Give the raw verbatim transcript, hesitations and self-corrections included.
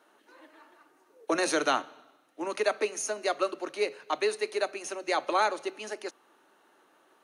¿O no es verdad? Uno queda pensando y hablando, porque a veces usted queda pensando de hablar, usted piensa que